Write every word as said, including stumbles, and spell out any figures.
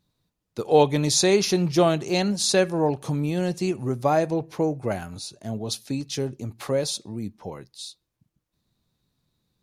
The organization joined in several community revival programs and was featured in press reports.